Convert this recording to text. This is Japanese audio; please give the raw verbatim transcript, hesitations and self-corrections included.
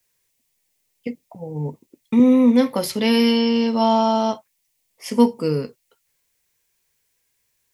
結構、うーん、なんかそれは、すごく